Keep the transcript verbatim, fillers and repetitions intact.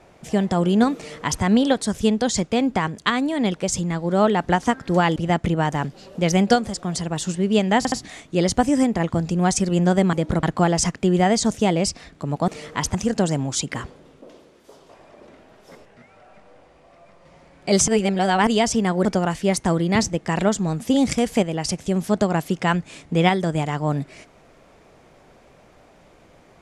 Taurino hasta mil ochocientos setenta, año en el que se inauguró la plaza actual, vida privada. Desde entonces conserva sus viviendas y el espacio central continúa sirviendo de marco a las actividades sociales, como hasta conciertos de música. El S E D de Abadías inauguró fotografías taurinas de Carlos Moncín, jefe de la sección fotográfica de Heraldo de Aragón.